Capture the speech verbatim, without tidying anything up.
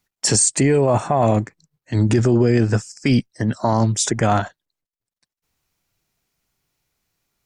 to steal a hog and give away the feet in alms to God.